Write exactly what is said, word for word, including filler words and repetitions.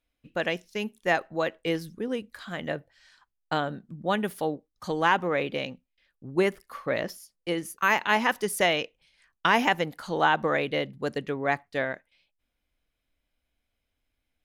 But I think that what is really kind of um, wonderful collaborating with Chris is I, I have to say, I haven't collaborated with a director